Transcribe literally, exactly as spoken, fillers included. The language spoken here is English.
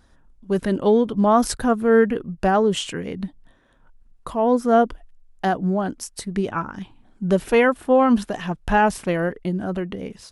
with an old moss-covered balustrade, calls up at once to the eye the fair forms that have passed there in other days.